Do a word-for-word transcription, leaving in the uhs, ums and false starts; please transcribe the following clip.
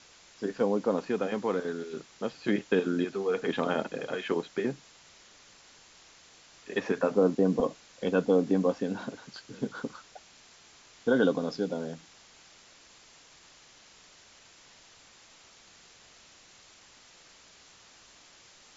Se hizo muy conocido también por el. No sé si viste el youtuber este que se llama eh, iShowSpeed. Ese está todo el tiempo. Está todo el tiempo haciendo. Creo que lo conoció también.